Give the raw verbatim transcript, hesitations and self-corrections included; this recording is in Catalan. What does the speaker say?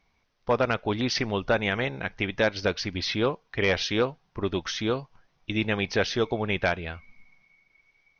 Poden acollir simultàniament activitats d'exhibició, creació, producció i dinamització comunitària.